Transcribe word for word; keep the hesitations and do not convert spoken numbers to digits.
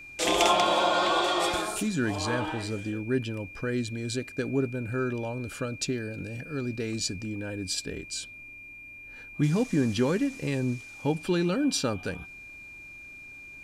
These are examples of the original praise music that would have been heard along the frontier in the early days of the United States. We hope you enjoyed it and hopefully learned something.